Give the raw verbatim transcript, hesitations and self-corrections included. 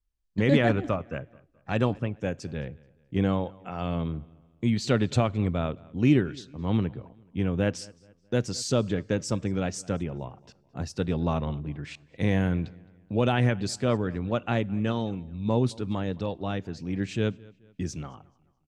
Maybe I'd have thought that. I don't think that today. You know, um, you started talking about leaders a moment ago. You know, that's that's a subject, that's something that I study a lot. I study a lot on leadership. And what I have discovered and what I'd known most of my adult life as leadership is not.